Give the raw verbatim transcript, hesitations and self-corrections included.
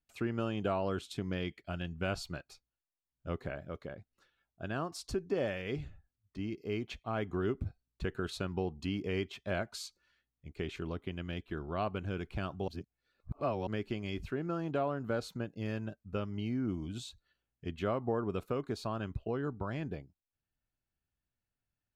three million dollars to make an investment. Okay, okay. Announced today, D H I Group, ticker symbol D H X, in case you're looking to make your Robinhood account. Oh, well, making a three million dollars investment in The Muse, a job board with a focus on employer branding.